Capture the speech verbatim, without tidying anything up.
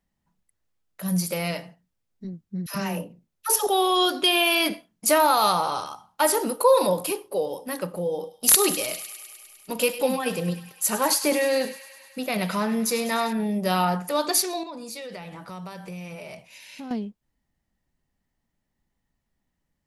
感じで。うん、うん、うん。はい。あそこで、じゃあ、あ、じゃあ向こうも結構、なんかこう、急いで、もう結婚相手み、探してるみたいな感じなんだ。で、私ももうにじゅう代半ばで、はい。